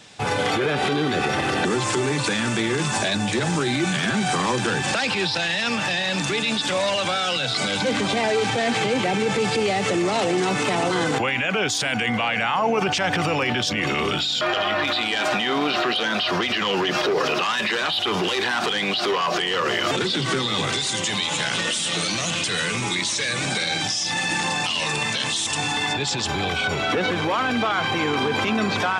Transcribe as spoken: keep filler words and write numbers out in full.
Good afternoon, everyone. Yours truly, Sam Beard, and Jim Reed, and Carl Gertz. Thank you, Sam, and greetings to all of our listeners. This is Harriet Presley, W P T F in Raleigh, North Carolina. Wayne Ennis standing by now with a check of the latest news. W P T F News presents Regional Report, a digest of late happenings throughout the area. This is Bill Ellis. This is Jimmy Caps. For the nocturne, we send as our best. This is Bill Hope. This is Warren Barfield with Kingdom Scott